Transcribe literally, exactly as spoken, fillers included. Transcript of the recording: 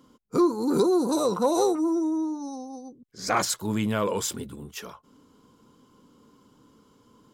Zaskúviňal osmidunčo.